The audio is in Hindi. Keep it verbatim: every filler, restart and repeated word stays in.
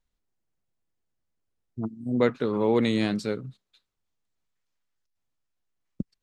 बट वो नहीं है आंसर।